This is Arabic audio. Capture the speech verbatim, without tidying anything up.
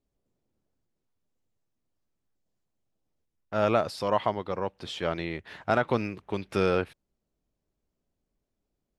آه لا، الصراحة ما جربتش يعني. انا كنت كنت